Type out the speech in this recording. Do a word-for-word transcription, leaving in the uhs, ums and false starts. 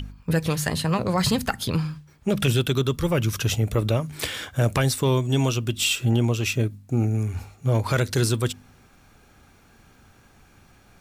W jakim sensie? No właśnie w takim. No ktoś do tego doprowadził wcześniej, prawda? Państwo nie może być, nie może się no, charakteryzować